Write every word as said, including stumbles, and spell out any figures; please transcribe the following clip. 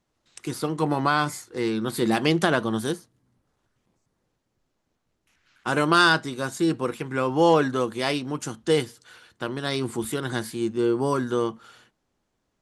que son como más, eh, no sé, ¿la menta la conoces? Aromáticas, sí, por ejemplo, boldo, que hay muchos tés, también hay infusiones así de boldo.